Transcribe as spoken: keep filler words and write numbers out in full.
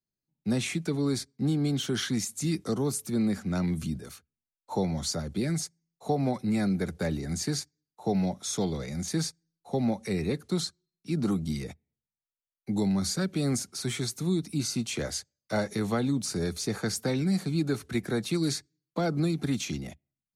Насчитывалось не меньше шести родственных нам видов: Homo sapiens, Homo neanderthalensis, Homo soloensis, Homo erectus и другие. Homo sapiens существует и сейчас, а эволюция всех остальных видов прекратилась по одной причине.